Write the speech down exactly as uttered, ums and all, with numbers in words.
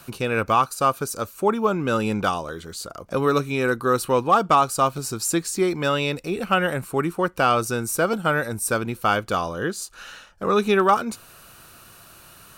Canada box office of forty-one million dollars or so. And we're looking at a gross worldwide box office of sixty-eight million, eight hundred forty-four thousand, seven hundred seventy-five dollars. And we're looking at a Rotten